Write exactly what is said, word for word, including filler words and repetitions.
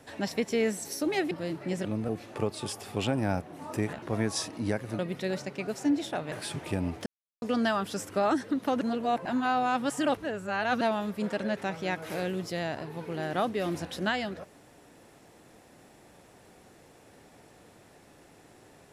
Na świecie jest w sumie nie wyglądał proces tworzenia tych, powiedz, jak robić czegoś takiego w Sędziszowie. Sukien. Oglądałam wszystko, była mała wysyropeza. Dałam w internetach, jak ludzie w ogóle robią, zaczynają.